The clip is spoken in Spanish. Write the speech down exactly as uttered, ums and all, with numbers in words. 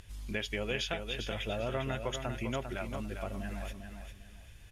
Desde Odesa se trasladaron a Constantinopla, donde permanecen.